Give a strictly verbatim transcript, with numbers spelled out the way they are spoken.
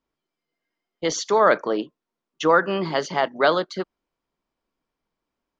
Historically, Jordan has had relatively